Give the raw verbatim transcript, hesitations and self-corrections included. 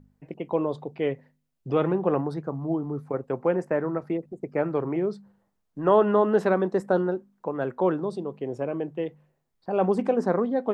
gente que conozco que duermen con la música muy, muy fuerte, o pueden estar en una fiesta y se quedan dormidos. No, no necesariamente están al- con alcohol, ¿no? Sino que necesariamente, o sea, la música les arrulla